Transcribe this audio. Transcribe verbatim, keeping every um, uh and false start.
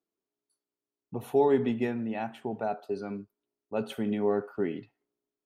Before we begin the actual baptism, let's renew our creed.